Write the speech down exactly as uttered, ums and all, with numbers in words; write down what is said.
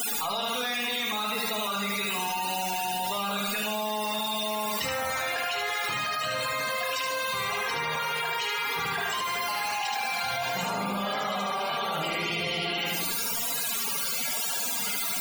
അവർക്ക് വേണ്ടി മാധ്യസ്ഥം വഹിക്കുന്നു. പാർക്കുന്നു.